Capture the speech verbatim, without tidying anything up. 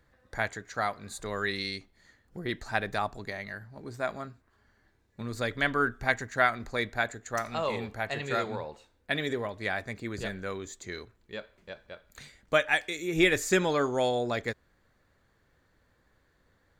Patrick Troughton story where he had a doppelganger. What was that one? When it was like, remember Patrick Troughton played Patrick Troughton oh, in Patrick Enemy Troughton? Enemy of the World. Enemy of the World, yeah. I think he was yep. in those two. Yep, yep, yep. But I, he had a similar role, like a